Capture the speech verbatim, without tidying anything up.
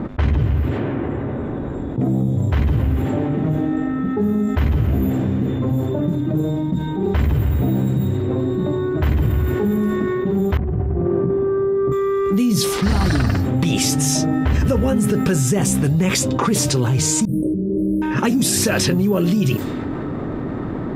These flying beasts, the ones that possess the next crystal I see. Are you certain you are leading?